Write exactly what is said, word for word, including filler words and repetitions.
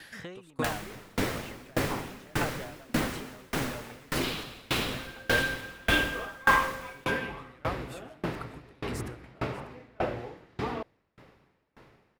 خیلی ممنون.